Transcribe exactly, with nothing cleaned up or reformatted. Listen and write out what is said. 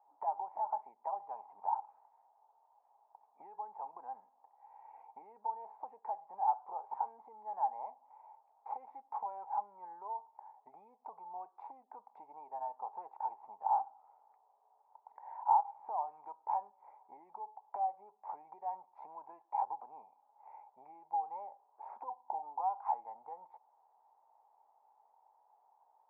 있다고 생각할 수 있다고 주장했습니다. 일본 정부는 일본의 수소주가 지수는 앞으로 삼십 년 안에 칠십 퍼센트의 확률로 리히터 규모 칠 급 지진이 일어날 것으로 예측하겠습니다. 앞서 언급한 일곱 가지 불길한 징후들 대부분이 일본의 수도권과 관련된